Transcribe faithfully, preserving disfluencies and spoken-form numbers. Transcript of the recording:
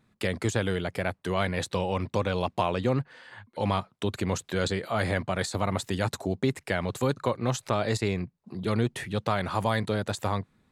kyselyillä kerättyä aineistoa on todella paljon. Oma tutkimustyösi aiheen parissa varmasti jatkuu pitkään, mutta voitko nostaa esiin jo nyt jotain havaintoja tästä hankkeesta?